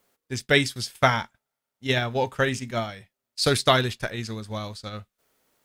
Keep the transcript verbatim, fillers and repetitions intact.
This base was fat. Yeah, what a crazy guy. So stylish to Azel as well, so